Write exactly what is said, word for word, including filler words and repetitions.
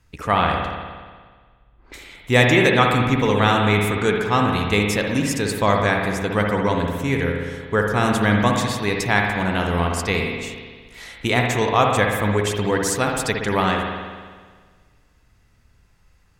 He cried. The idea that knocking people around made for good comedy dates at least as far back as the Greco-Roman theater, where clowns rambunctiously attacked one another on stage. The actual object from which the word slapstick derived